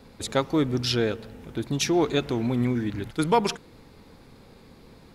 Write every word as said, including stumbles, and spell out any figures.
Какой бюджет? То есть ничего этого мы не увидели. То есть бабушка